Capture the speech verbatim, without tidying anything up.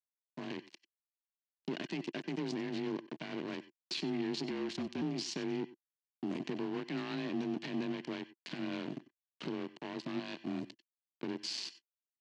like, yeah, I think I think there was an interview about it like two years ago or something. He said he, like they were working on it, and then the pandemic like kind of put a pause on it. And, but it's